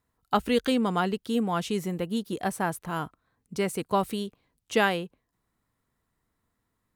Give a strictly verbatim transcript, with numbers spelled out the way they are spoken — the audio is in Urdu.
افریقی ممالک کی معاشی زندگی کی اساس تھا جیسے کافی، چائے